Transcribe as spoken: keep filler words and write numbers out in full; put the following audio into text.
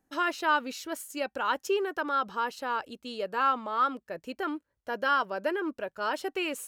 भाषा विश्वस्य प्राचीनतमा भाषा इति यदा मां कथितं तदा वदनं प्रकाशते स्म।